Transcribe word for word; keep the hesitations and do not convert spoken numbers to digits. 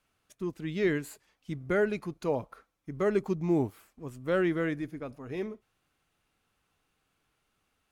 two, three years, he barely could talk. He barely could move. It was very, very difficult for him.